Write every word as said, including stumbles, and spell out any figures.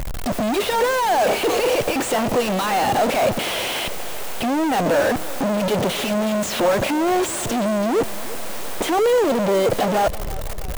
You shut up! Exactly, Maya. Okay. Do you remember when we did the feelings forecast? Mm-hmm. Tell me a little bit about